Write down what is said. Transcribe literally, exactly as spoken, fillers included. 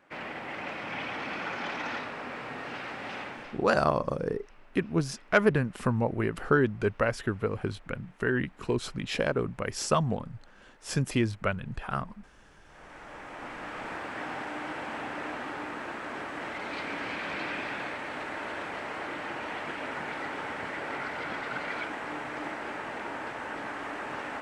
Well, it was evident from what we have heard that Baskerville has been very closely shadowed by someone since he has been in town.